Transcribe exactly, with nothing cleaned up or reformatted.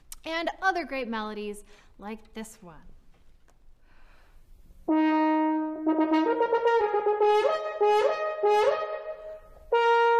and other great melodies like this one.